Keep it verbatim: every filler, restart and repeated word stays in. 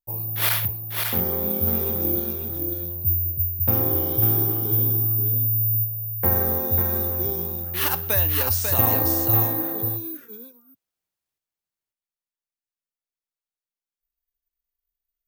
Happen yourself.